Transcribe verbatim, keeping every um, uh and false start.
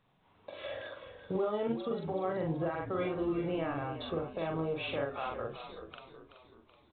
Williams was born in Zachary, Louisiana, to a family of sharecroppers.